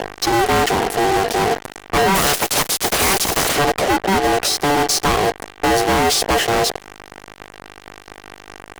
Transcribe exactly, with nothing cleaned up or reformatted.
Specialist